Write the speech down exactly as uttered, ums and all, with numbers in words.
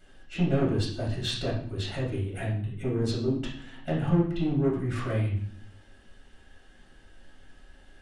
She noticed that his step was heavy and irresolute, and hoped he would refrain.